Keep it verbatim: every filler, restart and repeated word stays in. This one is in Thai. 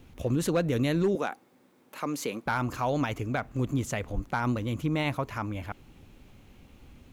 ผมรู้สึกว่าเดี๋ยวนี้ลูกอ่ะทำเสียงตามเขาหมายถึงแบบหงุดหงิดใส่ผมตามเหมือนอย่างที่แม่เขาทำไงครับ